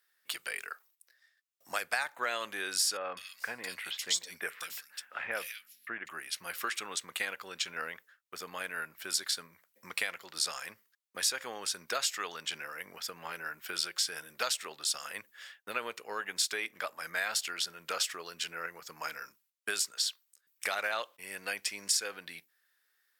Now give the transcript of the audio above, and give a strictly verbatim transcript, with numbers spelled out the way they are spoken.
incubator. My background is uh, kind of interesting and different. I have three degrees. My first one was mechanical engineering with a minor in physics and mechanical design. My second one was industrial engineering with a minor in physics and industrial design. Then I went to Oregon State and got my master's in industrial engineering with a minor in business. Got out in nineteen seventy.